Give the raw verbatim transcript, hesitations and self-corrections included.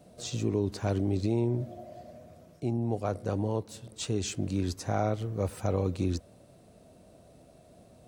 چی جلوتر میریم این مقدمات چشمگیرتر و فراگیرتر